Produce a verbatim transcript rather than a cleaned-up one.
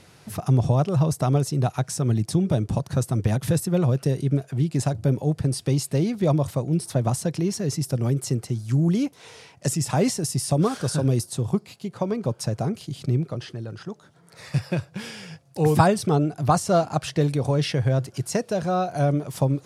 am Hordelhaus, damals in der Axamerli-Zum beim Podcast am Bergfestival. Heute eben, wie gesagt, beim Open Space Day. Wir haben auch vor uns zwei Wassergläser. Es ist der neunzehnten Juli. Es ist heiß, es ist Sommer. Der Sommer ist zurückgekommen, Gott sei Dank. Ich nehme ganz schnell einen Schluck. Und falls man Wasserabstellgeräusche hört et cetera, ähm, vom